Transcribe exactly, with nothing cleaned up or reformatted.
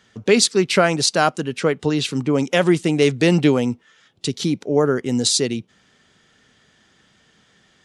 basically trying to stop the Detroit police from doing everything they've been doing to keep order in the city.